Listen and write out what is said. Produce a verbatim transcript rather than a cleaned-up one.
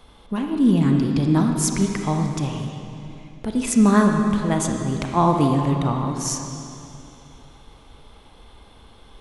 Raggedy Andy did not speak all day, but he smiled pleasantly to all the other dolls.